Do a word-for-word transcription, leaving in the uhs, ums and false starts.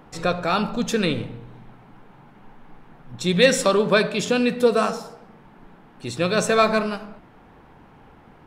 इसका काम कुछ नहीं है। जीवे स्वरूप है कृष्ण नित्य दास, कृष्ण का सेवा करना।